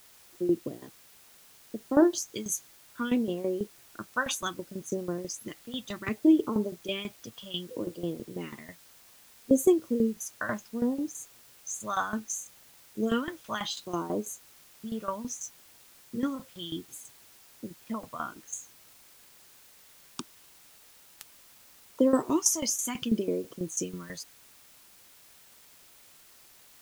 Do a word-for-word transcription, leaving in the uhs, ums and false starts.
food web. The first is primary or first level consumers that feed directly on the dead, decaying organic matter. This includes earthworms, slugs, blue and flesh flies, beetles, millipedes, and pill bugs. There are also secondary consumers